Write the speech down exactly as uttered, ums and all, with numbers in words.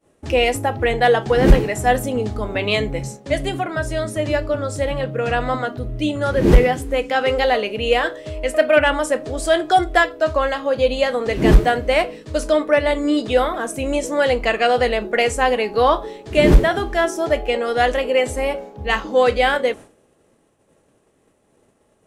que esta prenda la puede regresar sin inconvenientes. Esta información se dio a conocer en el programa matutino de T V Azteca Venga la Alegría. Este programa se puso en contacto con la joyería donde el cantante pues compró el anillo. Asimismo, el encargado de la empresa agregó que en dado caso de que Nodal regrese la joya de